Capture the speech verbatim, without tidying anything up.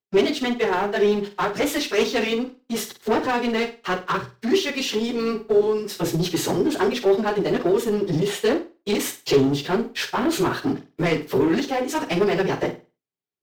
Managementberaterin, Pressesprecherin, ist Vortragende, hat acht Bücher geschrieben und was mich besonders angesprochen hat in deiner großen Liste, ist, Change kann Spaß machen, weil Fröhlichkeit ist auch einer meiner Werte.